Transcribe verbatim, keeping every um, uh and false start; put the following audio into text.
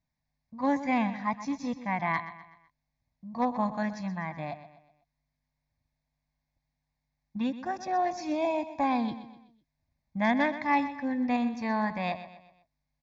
午前はちじから午後ごじまで。陸上自衛隊ななかい訓練場で